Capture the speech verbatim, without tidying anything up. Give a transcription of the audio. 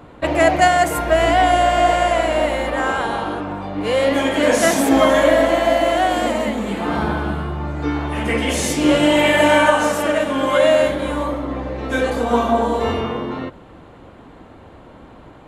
El que te espera, el que te sueña, el que quisiera ser dueño de tu amor.